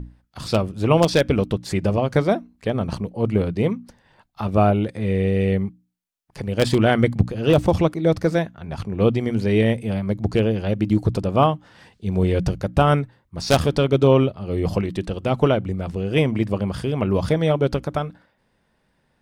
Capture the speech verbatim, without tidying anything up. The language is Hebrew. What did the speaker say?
עכשיו, זה לא אומר שאפל לא תוציא דבר כזה, כן, אנחנו עוד לא יודעים, אבל אה, כנראה שאולי המקבוק אייר יהפוך להיות כזה, אנחנו לא יודעים אם זה יהיה, המקבוק אייר יראה בדיוק אותו דבר, אם הוא יהיה יותר קטן, מסך יותר גדול, הרי הוא יכול להיות יותר דק אולי, בלי מאווררים, בלי דברים אחרים, הלוח הם יהיה הרבה יותר קטן,